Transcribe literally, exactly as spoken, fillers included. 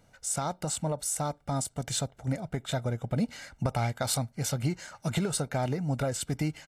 सात दशमलव सात पाँच प्रतिशत पुग्ने अपेक्षा गरेको पनि बताएका छन्। यसअघि अघिल्लो सरकारले मुद्रास्फीति